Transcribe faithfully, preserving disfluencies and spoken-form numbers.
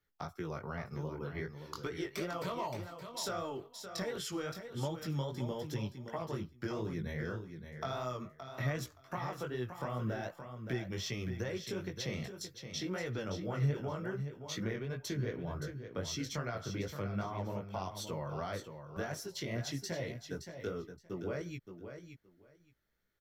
I feel like ranting a little bit here, but you, you know, come on. So Taylor Swift, multi, multi, multi, probably billionaire, um, has profited from that big machine. They took a chance. She may have been a one-hit wonder. She may have been a two-hit wonder, but she's turned out to be a phenomenal pop star, right? That's the chance you take. The, the, the way you, the way you, the way you.